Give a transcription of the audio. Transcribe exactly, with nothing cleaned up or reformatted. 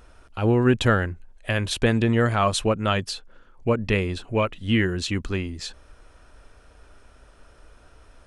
I will return, and spend in your house what nights, what days, what years you please.